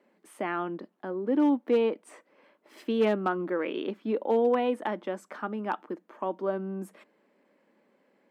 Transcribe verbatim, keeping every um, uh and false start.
sound a little bit fear-mongery, if you always are just coming up with problems,